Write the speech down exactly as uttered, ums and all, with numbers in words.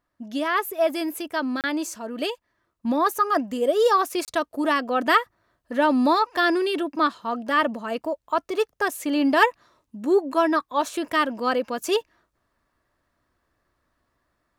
gas एजेन्सीका मानिसहरूले मसँग धेरै अशिष्ट कुरा गर्दा र म कानुनी रूपमा हकदार भएको अतिरिक्त सिलिन्डर बुक गर्न अस्वीकार गरेपछि